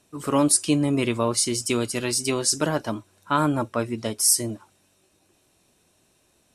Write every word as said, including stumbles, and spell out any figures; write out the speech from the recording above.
Вронский намеревался сделать раздел с братом, а она повидать сына.